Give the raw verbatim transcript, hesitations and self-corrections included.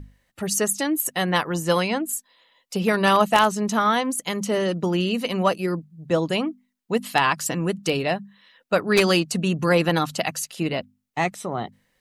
persistence and that resilience to hear no a thousand times and to believe in what you're building with facts and with data, but really to be brave enough to execute it. Excellent.